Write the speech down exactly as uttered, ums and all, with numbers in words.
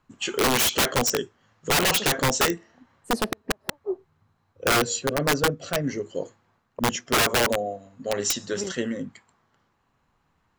tu, euh, je te la conseille. Vraiment, je te la conseille. C'est sur euh, sur Amazon Prime, je crois. Mais tu peux l'avoir dans, dans les sites de oui. streaming.